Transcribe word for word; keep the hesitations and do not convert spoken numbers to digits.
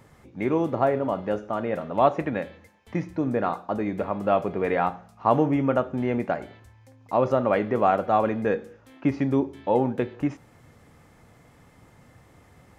නිරෝධායන මධ්‍යස්ථානයේ රඳවා සිටින තිස් තුන් දෙනා අද යුද හමුදාපතිවරයා හමුවීමටත් නියමිතයි. අවසන් වෛද්‍ය වාර්තාවලින්ද කිසිදු ඔවුන්ට කිසි